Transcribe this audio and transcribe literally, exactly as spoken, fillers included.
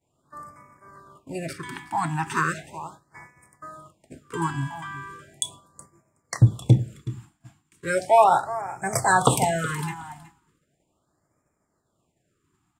นี่เลยคือพริกป่นนะคะพริกป่นแล้วก็น้ำตาลทรายนะ